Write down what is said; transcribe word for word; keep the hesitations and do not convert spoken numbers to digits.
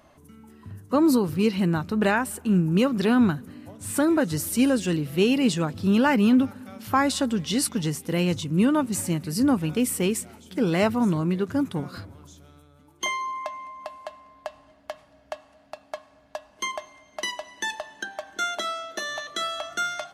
Vamos ouvir Renato Braz em Meu Drama, samba de Silas de Oliveira e Joaquim Hilarindo, faixa do disco de estreia de mil novecentos e noventa e seis, que leva o nome do cantor.